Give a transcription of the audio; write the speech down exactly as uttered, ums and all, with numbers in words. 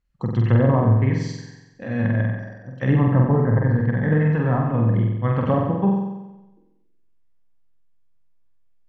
كنت مشيره على الفيس. آه تقريبا كان برجر حاجه زي كده. ايه ده، انت اللي عامله ولا ايه؟ وانت بتعرف تطبخ؟